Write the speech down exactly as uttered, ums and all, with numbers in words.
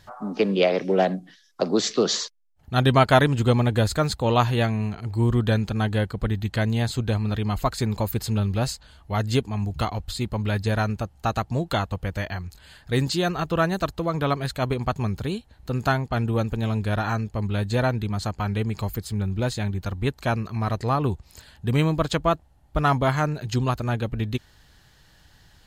mungkin di akhir bulan Agustus. Nadiem Makarim juga menegaskan sekolah yang guru dan tenaga kependidikannya sudah menerima vaksin covid sembilan belas wajib membuka opsi pembelajaran tatap muka atau P T M. Rincian aturannya tertuang dalam S K B empat Menteri tentang panduan penyelenggaraan pembelajaran di masa pandemi covid sembilan belas yang diterbitkan Maret lalu. Demi mempercepat penambahan jumlah tenaga pendidik